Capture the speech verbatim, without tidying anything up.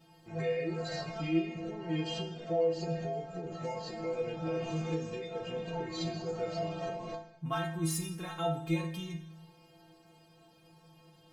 ideias e, com isso, força um pouco os nossos parlamentares a entender que a gente precisa dessa reforma. Marcos Sintra Albuquerque,